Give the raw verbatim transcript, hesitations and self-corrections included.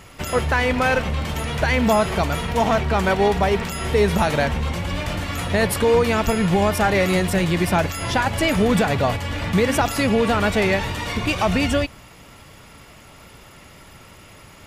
और timer time बहुत कम है, बहुत कम है। वो भाई तेज भाग रहा है। Let's go. यहाँ पर भी बहुत सारे एलियंस हैं, ये भी सारे शायद से हो जाएगा, मेरे हिसाब से हो जाना चाहिए, क्योंकि अभी जो